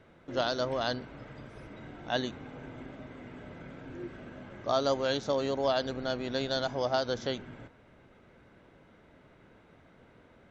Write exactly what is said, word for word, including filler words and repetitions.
جعله عن علي. قال أبو عيسى ويروى عن ابن أبي ليلى نحو هذا شيء.